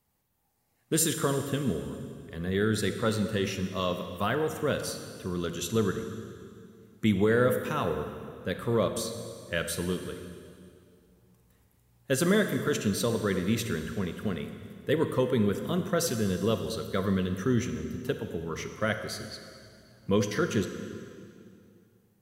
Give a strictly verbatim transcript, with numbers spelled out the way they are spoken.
This is Colonel Tim Moore, and here's a presentation of Viral Threats to Religious Liberty. Beware of power that corrupts absolutely. As American Christians celebrated Easter in twenty twenty, they were coping with unprecedented levels of government intrusion into typical worship practices. Most churches